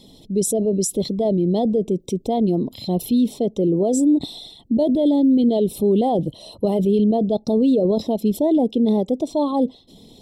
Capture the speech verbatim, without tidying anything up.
بسبب استخدام مادة التيتانيوم خفيفة الوزن بدلاً من الفولاذ، وهذه المادة قوية وخفيفة لكنها تتفاعل